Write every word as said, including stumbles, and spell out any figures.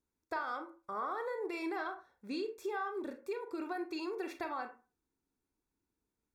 ताम् आनन्देन वीथ्यां नृत्यं कुर्वन्तीं दृष्टवान्।